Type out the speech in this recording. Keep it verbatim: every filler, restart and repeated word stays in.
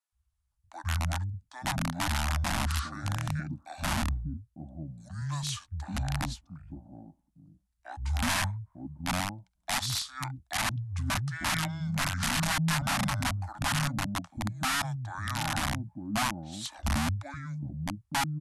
परिवर्तनपरिभाषे अहम् उल्लसितः अस्मि। अधुना अस्य अद्वितीयं वैशिष्ट्यं कृते पूर्णतया समुपयुक्तं